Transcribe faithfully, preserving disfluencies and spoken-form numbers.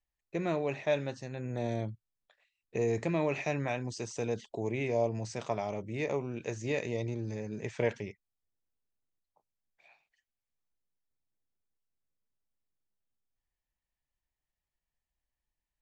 كما هو الحال مثلا آه، كما هو الحال مع المسلسلات الكورية، الموسيقى العربية، أو الأزياء يعني ال- الإفريقية.